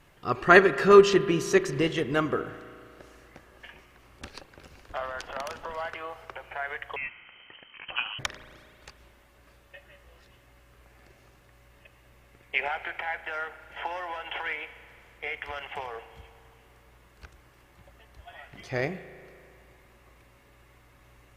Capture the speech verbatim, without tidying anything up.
A private code should be six-digit number. Alright, so I will provide you the private code. You have to type there four one three eight one four. Okay.